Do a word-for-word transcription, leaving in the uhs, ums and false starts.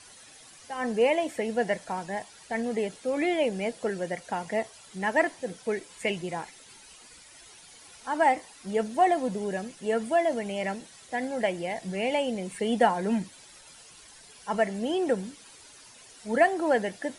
தான் வேலை செய்வதற்காக, தன்னுடைய தொழிலை மேற்கொள்வதற்காக நகரத்திற்குள் செல்கிறார். அவர் எவ்வளவு தூரம் எவ்வளவு நேரம் தன்னுடைய வேலையினை செய்தாலும் அவர் மீண்டும் உறங்குவதற்கு